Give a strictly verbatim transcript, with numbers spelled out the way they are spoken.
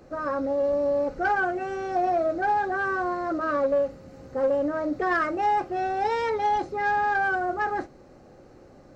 Kame kole nola male kalenoin kane hele so